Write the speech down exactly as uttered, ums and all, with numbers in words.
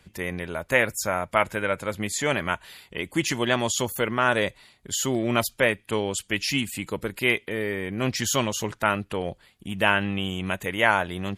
nella terza parte della trasmissione, ma eh, qui ci vogliamo soffermare su un aspetto specifico, perché eh, non ci sono soltanto i danni materiali, non,